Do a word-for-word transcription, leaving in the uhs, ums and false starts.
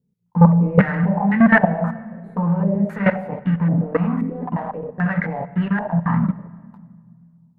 como que han recomendado, solo debe hacerse hiperprudencia la pesca recreativa a caña.